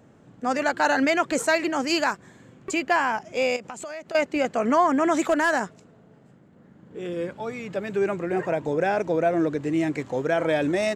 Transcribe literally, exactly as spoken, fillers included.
No dio la cara, al menos que salga y nos diga, chica, eh, pasó esto, esto y esto. No, no nos dijo nada. Eh, hoy también tuvieron problemas para cobrar, cobraron lo que tenían que cobrar realmente.